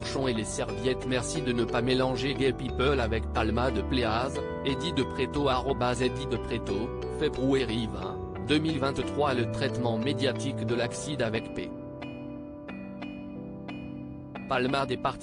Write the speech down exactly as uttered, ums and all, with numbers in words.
Et les serviettes. Merci de ne pas mélanger Gay People avec Palma de Pléaz. Eddie de Preto arobase Eddie de Preto, février vingt, deux mille vingt-trois. Le traitement médiatique de l'accident avec P. Palma des parties.